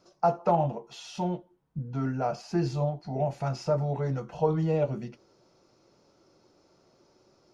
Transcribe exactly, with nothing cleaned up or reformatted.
attendre son de la saison pour enfin savourer une première victoire.